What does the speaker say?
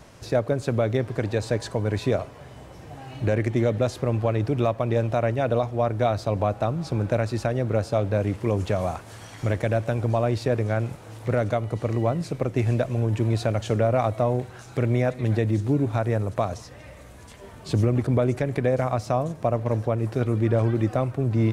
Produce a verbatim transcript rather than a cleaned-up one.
Siapkan sebagai pekerja seks komersial. Dari ketiga belas perempuan itu, delapan diantaranya adalah warga asal Batam, sementara sisanya berasal dari Pulau Jawa. Mereka datang ke Malaysia dengan beragam keperluan seperti hendak mengunjungi sanak saudara atau berniat menjadi buruh harian lepas. Sebelum dikembalikan ke daerah asal, para perempuan itu terlebih dahulu ditampung di